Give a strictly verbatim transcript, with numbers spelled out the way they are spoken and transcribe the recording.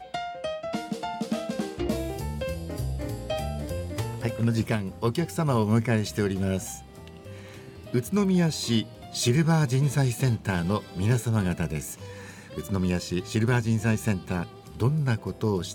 はい、この時間お客様をお迎えしております。宇都宮市シルバー人材センターの皆様方です。宇都宮市シルバー人材センター、どんなことをして